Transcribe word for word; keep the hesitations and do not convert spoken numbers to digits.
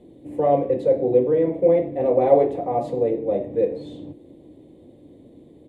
from its equilibrium point and allow it to oscillate like this.